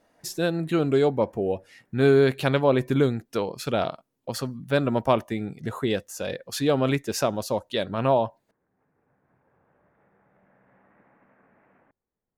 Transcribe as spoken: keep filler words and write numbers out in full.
en grund att jobba på. Nu kan det vara lite lugnt och sådär. Och så vänder man på allting, det sket sig. Och så gör man lite samma sak igen. Man har